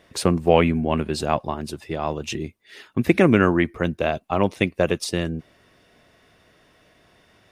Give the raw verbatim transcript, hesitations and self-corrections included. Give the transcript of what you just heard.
on volume one of his Outlines of Theology. I'm thinking I'm going to reprint that. I don't think that it's in